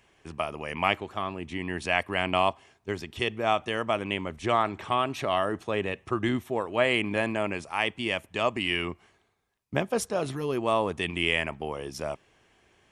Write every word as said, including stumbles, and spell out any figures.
by the way, Michael Conley Junior, Zach Randolph. There's a kid out there by the name of John Conchar who played at Purdue Fort Wayne, then known as I P F W. Memphis does really well with Indiana boys. Uh,